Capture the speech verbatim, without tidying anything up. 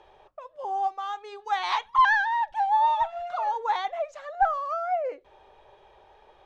โผล่มามีแหวนมาแกขอแหวนให้ฉันเลย